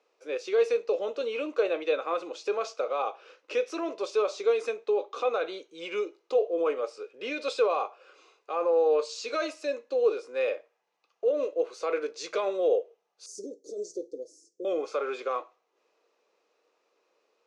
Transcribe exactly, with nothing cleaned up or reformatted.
ね、紫外線灯本当にいるんかいなみたいな話もしてましたが、結論としては紫外線灯はかなりいると思います。理由としては、あの、紫外線灯をですね、オンオフされる時間をすごく感じ取ってます。オンオフされる時間。